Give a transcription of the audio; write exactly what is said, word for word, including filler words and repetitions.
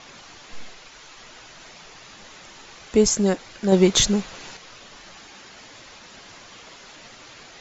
песня навечно